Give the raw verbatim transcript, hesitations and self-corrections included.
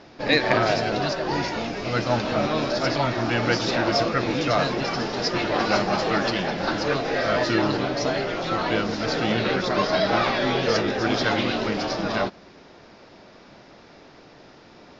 It has. Well, I saw him from being registered as a crippled child when I was thirteen uh, to be Mister Universe contender, uh, the British heavyweight weightlifting champion.